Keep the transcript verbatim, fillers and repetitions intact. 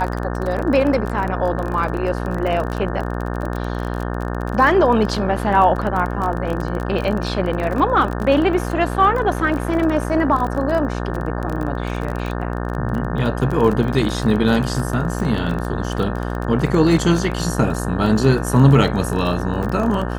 katılıyorum. Benim de bir tane oğlum var biliyorsun, Leo kedi. Ben de onun için mesela o kadar fazla endişeleniyorum ama belli bir süre sonra da sanki senin mesleğini baltalıyormuş gibi bir konuma düşüyor işte. Ya tabii orada bir de işini bilen kişi sensin yani sonuçta. Oradaki olayı çözecek kişi sensin. Bence sana bırakması lazım orada ama